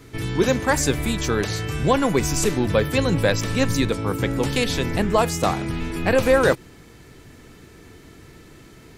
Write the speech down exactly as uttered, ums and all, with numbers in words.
With impressive features, One Oasis Cebu by Philinvest gives you the perfect location and lifestyle at a very